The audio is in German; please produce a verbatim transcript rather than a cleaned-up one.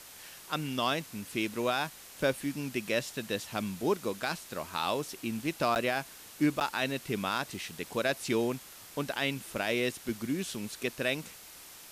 Am neunten Februar verfügen die Gäste des Hamburger Gastrohaus in Vitoria über eine thematische Dekoration und ein freies Begrüßungsgetränk